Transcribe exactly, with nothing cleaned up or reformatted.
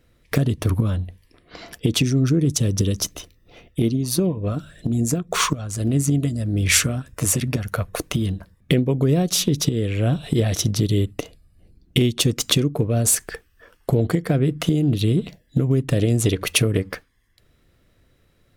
kare turwane. Ekijunjure kyagira kiti erizooba ninza kushwaza n'ezindi enyamaishwa tizirigaruka kutiina. Embogo yakishekyerera yakigira eti ekyo tikirikubaasika konka ekaba etiinire n'obu etarenzire kukyoreka.